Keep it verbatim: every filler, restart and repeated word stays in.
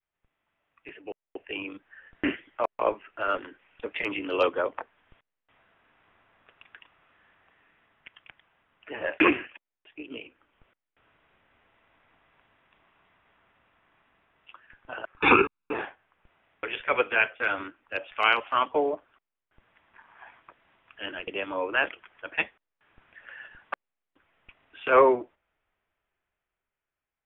usable theme of, um, of changing the logo. Uh, excuse me. Uh, I just covered that um, that style sample, and I did a demo of that. Okay. So